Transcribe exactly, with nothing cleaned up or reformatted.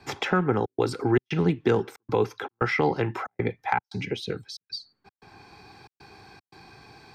The terminal was originally built for both commercial and private passenger services.